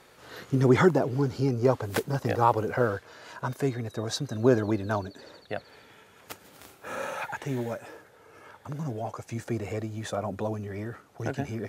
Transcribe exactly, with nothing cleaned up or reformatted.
You know, we heard that one hen yelping, but nothing yep. gobbled at her. I'm figuring if there was something with her, we'd have known it. Yep. I tell you what, I'm gonna walk a few feet ahead of you so I don't blow in your ear. Where okay. you can hear,